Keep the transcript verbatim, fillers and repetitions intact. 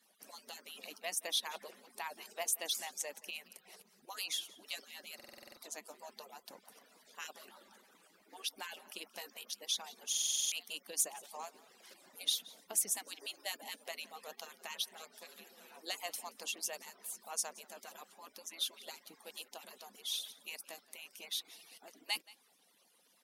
mondani egy vesztes háború után, egy vesztes nemzetként. Ma is ugyanolyan érdekesek ezek a gondolatok. Háború. Most nálunk éppen nincs, de sajnos még közel van. És azt hiszem, hogy minden emberi magatartásnak lehet fontos üzenet az, amit a darab hordoz, és úgy látjuk, hogy itt Aradon is értették. És